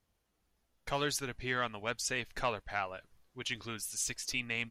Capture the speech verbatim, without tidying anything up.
Colors that appear on the WebSafe color palette, which includes the sixteen named